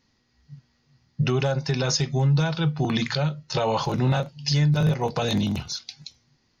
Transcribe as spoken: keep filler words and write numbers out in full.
Durante la Segunda República trabajó en una tienda de ropa de niños.